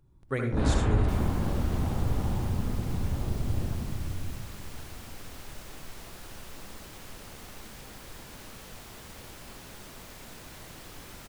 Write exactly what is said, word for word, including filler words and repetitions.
Bring this with you.